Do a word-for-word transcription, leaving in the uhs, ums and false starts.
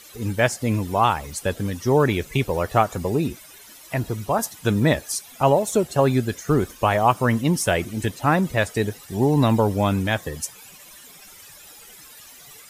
investing lies that the majority of people are taught to believe. And to bust the myths, I'll also tell you the truth by offering insight into time-tested rule number one methods.